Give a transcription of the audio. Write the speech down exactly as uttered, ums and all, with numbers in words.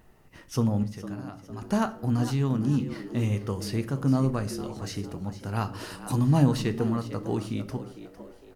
そのお店からまた同じように、えーと、正確なアドバイスが欲しいと思ったら、この前教えてもらったコーヒーと